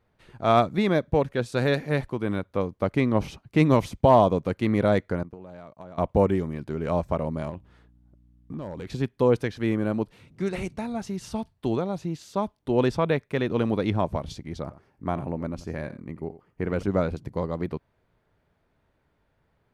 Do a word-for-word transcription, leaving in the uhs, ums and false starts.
Uh, viime podcastissa he, hehkutin, että tota, King, of, King of Spa, tota, Kimi Räikkönen tulee ja ajaa podiumilta yli Alfa Romeolla. No oliko se sitten toisteksi viimeinen, mutta kyllä hei, tällä siis sattuu, tällä siis sattuu. Oli sadekelit, oli muuten ihan farssikisa. Mä en halua mennä siihen niin kuin, hirveän syvällisesti, kun alkaa vitut.